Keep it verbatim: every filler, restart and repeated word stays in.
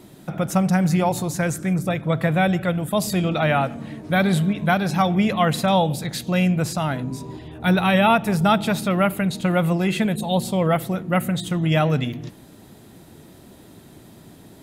But sometimes he also says things like وَكَذَلِكَ نُفَصِّلُ الْآيَاتِ. That is, we, that is how we ourselves explain the signs. Al-ayat is not just a reference to revelation, it's also a refer reference to reality.